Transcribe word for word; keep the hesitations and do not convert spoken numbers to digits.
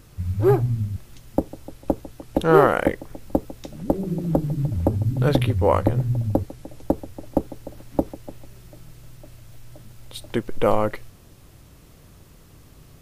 Alright. Let's keep walking. Stupid dog.